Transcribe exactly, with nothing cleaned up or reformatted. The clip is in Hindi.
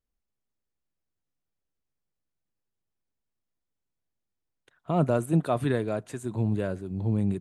हाँ, दस दिन काफी रहेगा, अच्छे से घूम जाए घूमेंगे